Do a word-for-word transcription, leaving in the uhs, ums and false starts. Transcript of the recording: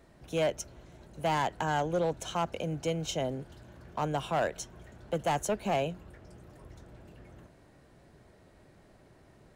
get that uh, little top indentation on the heart, but that's okay.